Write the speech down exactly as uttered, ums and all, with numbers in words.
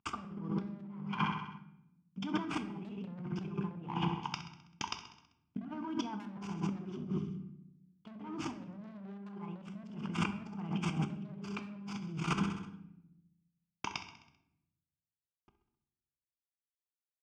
Yo cancelaré, pero no quiero cambiar. Luego ya vamos al plugin. Entramos a ver una nueva la instance refrescamos para que se arregle el mismo.